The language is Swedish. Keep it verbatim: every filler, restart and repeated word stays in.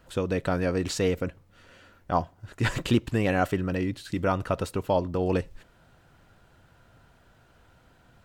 Så det kan jag väl se, för ja, klippningen i den här filmen är ju ibland katastrofalt dålig.